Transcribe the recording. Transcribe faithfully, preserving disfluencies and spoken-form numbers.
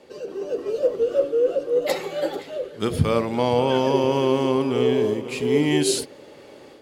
به فرمان کیست